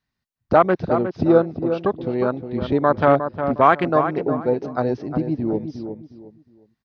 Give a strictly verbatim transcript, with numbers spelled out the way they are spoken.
Damit reduzieren und strukturieren die Schemata die wahrgenommene Umwelt eines Individuums.